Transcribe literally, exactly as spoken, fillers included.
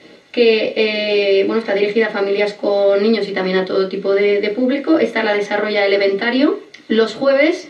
que eh, bueno, está dirigida a familias con niños y también a todo tipo de, de público. Esta la desarrolla El Eventario los jueves